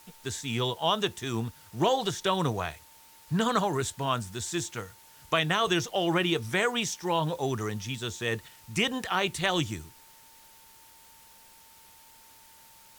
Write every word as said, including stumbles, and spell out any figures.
the seal on the tomb, roll the stone away. No, no, responds the sister. By now there's already a very strong odor. And Jesus said, didn't I tell you?